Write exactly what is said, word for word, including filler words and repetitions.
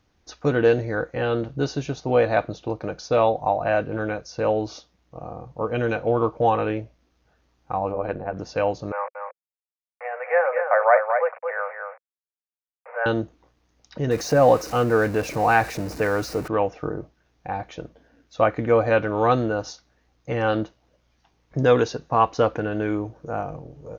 to put it in here. And this is just the way it happens to look in Excel. I'll add internet sales uh, or internet order quantity. I'll go ahead and add the sales amount. And again, if I right click here, then in Excel it's under additional actions. There is the drill through action. So I could go ahead and run this, and notice it pops up in a new uh,